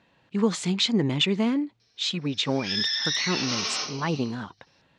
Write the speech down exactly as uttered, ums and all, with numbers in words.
You will sanction the measure, then? She rejoined, her countenance lighting up.